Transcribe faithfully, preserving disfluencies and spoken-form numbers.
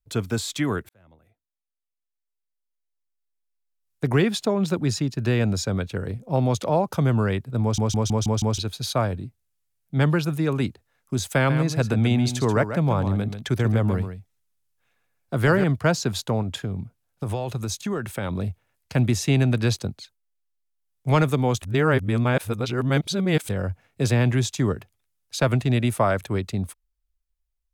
of the Stewart family. The gravestones that we see today in the cemetery almost all commemorate the most, most, most, most, most, most of society, members of the elite whose families, families had the means, means to erect a monument, monument to their, to their memory. memory. A very yep. impressive stone tomb, the vault of the Stewart family, can be seen in the distance. One of the most there is Andrew Stewart, seventeen eighty-five to eighteen forty.